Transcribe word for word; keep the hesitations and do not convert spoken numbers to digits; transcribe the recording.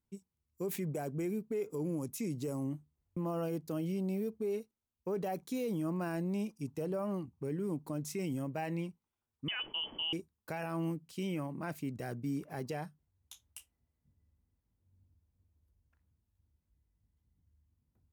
ó fi gbàgbé wípé òun ò tíì jẹun. Ìmọ̀ràn ìtàn yìí ni wípé ó dáa kí èèyàn máa ní ìtẹ́lọ́rùn pẹ̀lú nǹkan tí èèyàn bá ní, má fi karahun kíyàn má fi dàbí ajá.